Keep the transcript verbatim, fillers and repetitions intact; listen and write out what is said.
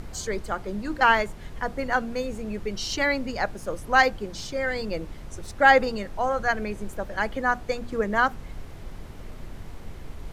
Straight Talk. And you guys have been amazing. You've been sharing the episodes, like and sharing and subscribing and all of that amazing stuff. And I cannot thank you enough.